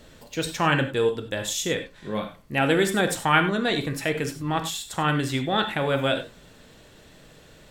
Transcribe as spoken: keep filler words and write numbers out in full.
just trying to build the best ship. Right. Now, there is no time limit. You can take as much time as you want. However,